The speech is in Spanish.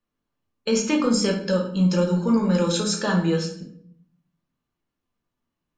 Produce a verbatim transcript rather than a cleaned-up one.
Este concepto introdujo numerosos cambios